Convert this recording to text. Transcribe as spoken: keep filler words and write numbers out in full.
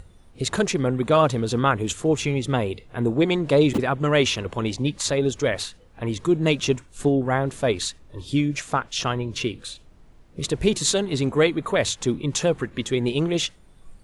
His countrymen regard him as a man whose fortune is made, and the women gaze with admiration upon his neat sailor's dress, and his good-natured, full, round face, and huge, fat, shining cheeks. Mister Peterson is in great request to interpret between the English